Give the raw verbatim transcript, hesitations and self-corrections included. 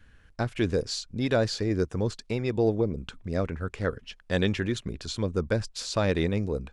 After this, need I say that the most amiable of women took me out in her carriage, and introduced me to some of the best society in England.